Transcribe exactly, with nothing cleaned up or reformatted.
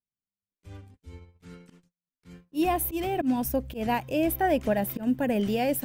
Y así de hermoso queda esta decoración para el día de San